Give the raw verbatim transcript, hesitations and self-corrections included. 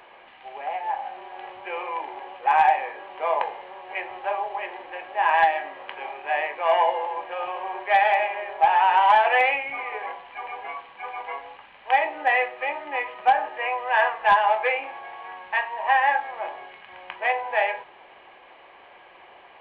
Where do flies go in the winter time? Do they go to gay parties? When they finish buzzing round our beef and ham, when they